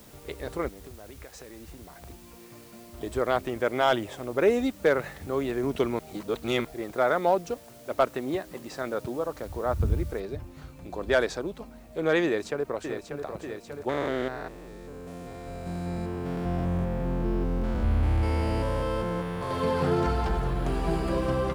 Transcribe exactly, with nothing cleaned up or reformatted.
e naturalmente una ricca serie di filmati. Le giornate invernali sono brevi, per noi è venuto il momento di rientrare a Moggio. Da parte mia e di Sandra Tubaro, che ha curato le riprese, un cordiale saluto e un arrivederci alle prossime puntate.